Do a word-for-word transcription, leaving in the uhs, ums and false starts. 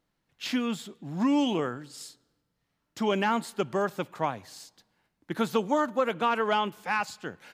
choose rulers to announce the birth of Christ. Because the word would have got around faster.